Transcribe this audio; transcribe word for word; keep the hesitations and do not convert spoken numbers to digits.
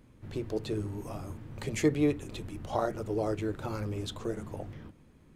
People to uh, contribute, to be part of the larger economy is critical.